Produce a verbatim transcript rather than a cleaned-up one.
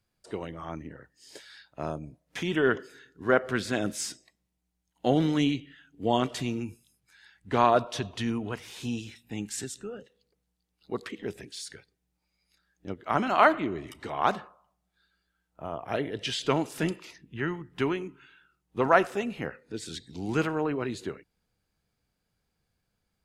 going on here. Um, Peter represents only wanting God to do what he thinks is good, what Peter thinks is good. You know, I'm going to argue with you, God. Uh, I just don't think you're doing the right thing here. This is literally what he's doing.